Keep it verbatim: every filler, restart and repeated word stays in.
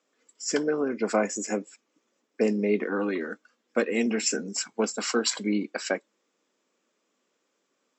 Similar devices have been made earlier, but Anderson's was the first to be effective.